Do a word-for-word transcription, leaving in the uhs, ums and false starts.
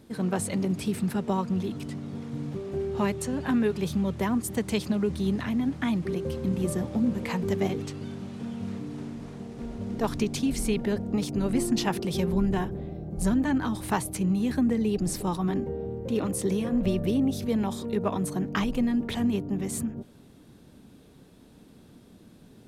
was in den Tiefen verborgen liegt. Heute ermöglichen modernste Technologien einen Einblick in diese unbekannte Welt. Doch die Tiefsee birgt nicht nur wissenschaftliche Wunder, sondern auch faszinierende Lebensformen, die uns lehren, wie wenig wir noch über unseren eigenen Planeten wissen.